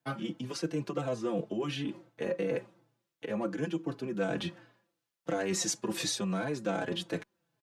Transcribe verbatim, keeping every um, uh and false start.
E, e você tem toda a razão. Hoje é, é, é uma grande oportunidade para esses profissionais da área de tecnologia